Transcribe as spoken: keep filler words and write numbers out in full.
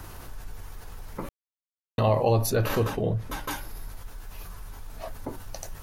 Are odds at football?